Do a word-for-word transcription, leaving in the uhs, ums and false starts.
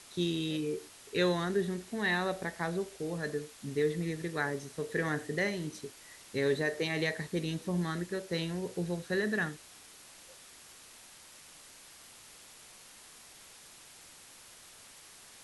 que eu ando junto com ela para caso ocorra, Deus, Deus me livre e guarde, sofreu um acidente, eu já tenho ali a carteirinha informando que eu tenho o voo Celebram.